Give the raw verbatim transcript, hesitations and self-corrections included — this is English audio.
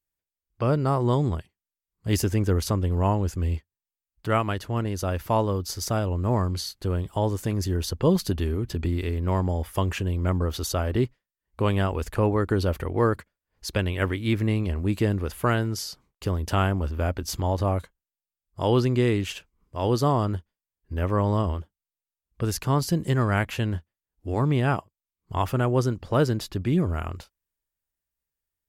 but not lonely. I used to think there was something wrong with me. Throughout my twenties, I followed societal norms, doing all the things you're supposed to do to be a normal, functioning member of society, going out with coworkers after work, spending every evening and weekend with friends, killing time with vapid small talk. Always engaged, always on, never alone. But this constant interaction wore me out. Often I wasn't pleasant to be around.